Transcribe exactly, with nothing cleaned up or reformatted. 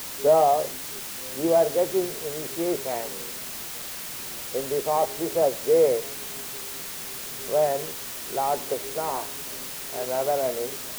So, you are getting initiation in this auspicious day when Lord Krishna and Radharani